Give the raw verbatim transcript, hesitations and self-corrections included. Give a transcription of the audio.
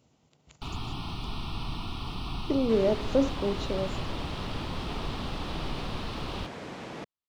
Привет, соскучилась.